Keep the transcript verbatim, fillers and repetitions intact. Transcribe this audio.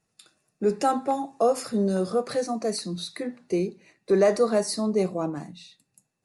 Le tympan offre une représentation sculptée de l'Adoration des Rois Mages.